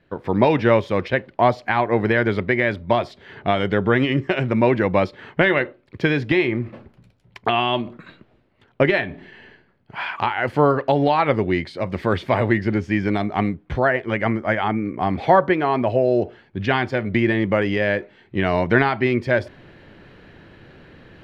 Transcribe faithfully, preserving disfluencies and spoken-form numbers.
for, for Mojo, so check us out over there. There's a big-ass bus uh, that they're bringing, the Mojo bus. But anyway, to this game, um, again, I, for a lot of the weeks of the first five weeks of the season, I'm I'm praying, like I'm I, I'm I'm harping on the whole, the Giants haven't beat anybody yet. You know, they're not being tested.